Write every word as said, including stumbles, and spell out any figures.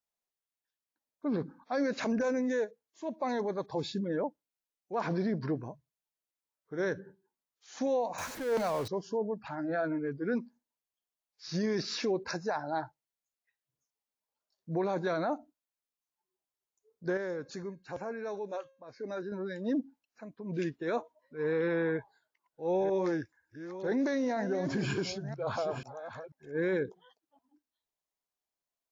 그래서, 아니, 왜 잠자는 게 수업방해보다 더 심해요? 왜 아들이 물어봐? 그래, 수업, 학교에 나와서 수업을 방해하는 애들은 지읒시옷하지 않아. 뭘 하지 않아? 네, 지금 자살이라고 마, 말씀하신 선생님 상품 드릴게요. 네, 오, 뱅뱅이 양정 드리겠습니다. 네.